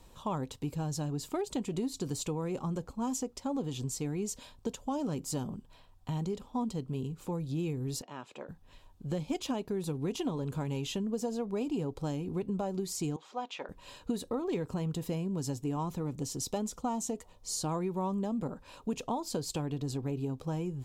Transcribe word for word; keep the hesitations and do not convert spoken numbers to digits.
part because I was first introduced to the story on the classic television series The Twilight Zone, and it haunted me for years after. The Hitchhiker's original incarnation was as a radio play written by Lucille Fletcher, whose earlier claim to fame was as the author of the suspense classic Sorry Wrong Number, which also started as a radio play